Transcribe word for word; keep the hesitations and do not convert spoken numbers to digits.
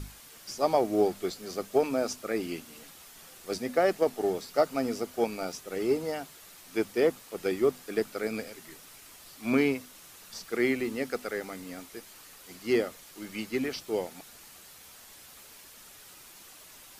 самовол, то есть незаконное строение. Возникает вопрос, как на незаконное строение ДТЭК подает электроэнергию. Мы вскрыли некоторые моменты, где увидели, что